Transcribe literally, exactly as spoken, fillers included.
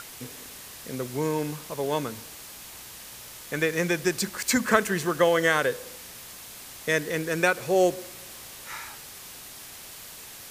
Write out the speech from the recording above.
in the womb of a woman. And the, and the, the two, two countries were going at it. And, and, and that whole